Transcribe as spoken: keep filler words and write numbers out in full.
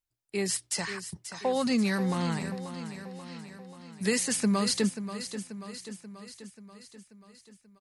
is to, is to hold in your mind. Your mind. This is the most important.